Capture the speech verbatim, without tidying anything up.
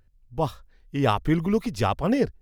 বাহ! এই আপেলগুলো কি জাপানের?